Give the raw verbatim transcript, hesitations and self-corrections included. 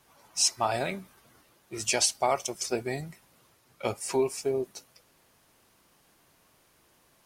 Smiling is just part of living a fulfilled